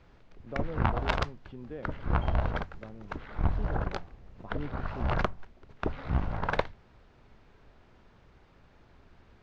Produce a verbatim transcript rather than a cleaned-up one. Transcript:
나는 머리가 좀 긴데 나는 컸습니다. 많이 컸습니다.